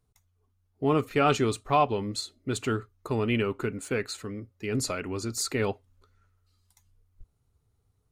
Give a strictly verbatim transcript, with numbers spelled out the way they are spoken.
One of Piaggio's problems Mister Colaninno couldn't fix from the inside was its scale.